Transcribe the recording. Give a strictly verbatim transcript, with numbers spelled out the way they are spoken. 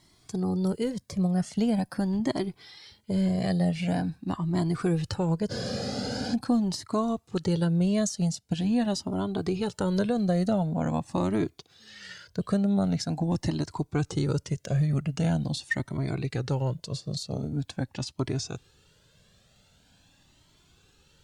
och nå ut till många flera kunder eh, eller ja, människor överhuvudtaget. Kunskap och dela med sig och inspireras av varandra. Det är helt annorlunda idag än vad det var förut. Då kunde man liksom gå till ett kooperativ och titta hur gjorde den och så försöker man göra likadant och så, så utvecklas på det sättet.